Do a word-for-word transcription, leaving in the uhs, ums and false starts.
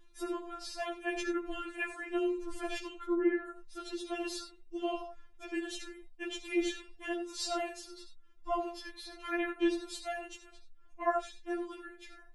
Some of us have ventured upon every known professional career, such as medicine, law, the ministry, education, and the sciences, politics and higher business management, art and literature.